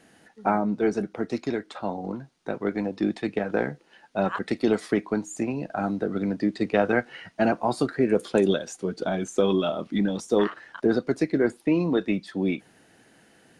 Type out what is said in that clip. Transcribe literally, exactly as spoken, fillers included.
Um, there's a particular tone that we're going to do together, a particular frequency um, that we're going to do together. And I've also created a playlist, which I so love, you know, so there's a particular theme with each week.